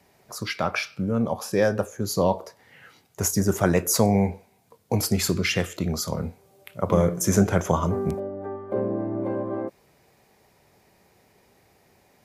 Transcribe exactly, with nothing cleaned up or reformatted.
so stark spüren, auch sehr dafür sorgt, dass diese Verletzungen uns nicht so beschäftigen sollen. Aber sie sind halt vorhanden.